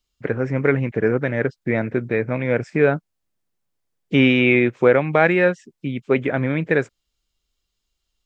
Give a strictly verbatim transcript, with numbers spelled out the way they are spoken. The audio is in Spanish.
empresas siempre les interesa tener estudiantes de esa universidad y fueron varias y pues yo- a mí me interesó